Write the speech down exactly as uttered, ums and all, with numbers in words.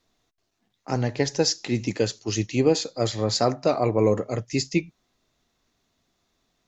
En aquestes crítiques positives es ressalta el valor artístic